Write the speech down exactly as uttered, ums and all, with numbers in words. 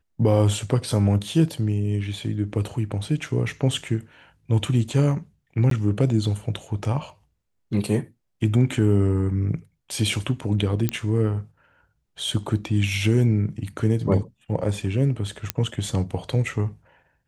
Bah, c'est pas que ça m'inquiète, mais j'essaye de pas trop y penser, tu vois. Je pense que dans tous les cas, moi, je veux pas des enfants trop tard. Ok. Et donc, euh, c'est surtout pour garder, tu vois, ce côté jeune et connaître mes Ouais. enfants assez jeunes, parce que je pense que c'est important, tu vois.